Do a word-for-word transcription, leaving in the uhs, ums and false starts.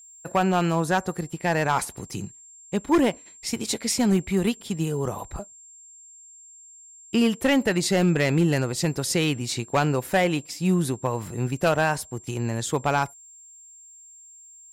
quando hanno osato criticare Rasputin, eppure si dice che siano i più ricchi di Europa. Il trenta dicembre millenovecentosedici, quando Felix Yusupov invitò Rasputin nel suo palazzo